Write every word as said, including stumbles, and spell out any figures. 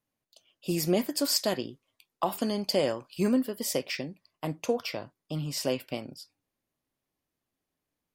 His methods of study often entail human vivisection and torture in his slave pens.